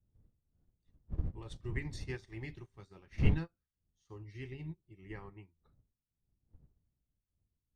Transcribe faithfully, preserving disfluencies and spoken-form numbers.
Les províncies limítrofes de la Xina són Jilin i Liaoning.